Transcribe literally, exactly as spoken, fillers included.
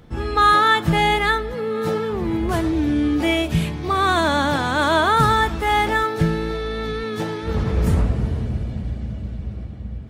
Mataram Vande Mataram.